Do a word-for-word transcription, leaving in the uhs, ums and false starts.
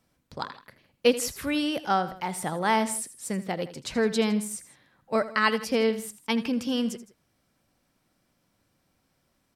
plaque. It's free of S L S, synthetic detergents, or additives, and contains